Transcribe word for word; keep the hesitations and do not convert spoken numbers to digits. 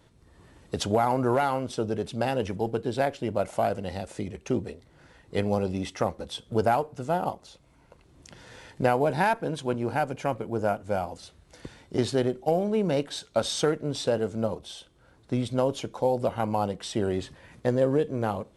It's wound around so that it's manageable, but there's actually about five and a half feet of tubing in one of these trumpets without the valves. Now what happens when you have a trumpet without valves is that it only makes a certain set of notes. These notes are called the harmonic series, and they're written out